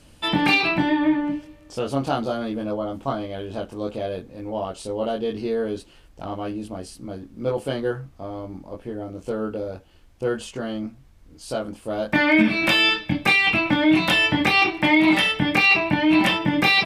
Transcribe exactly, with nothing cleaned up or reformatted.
So sometimes I don't even know what I'm playing. I just have to look at it and watch. So what I did here is um, I used my my middle finger um, up here on the third uh, third string, seventh fret.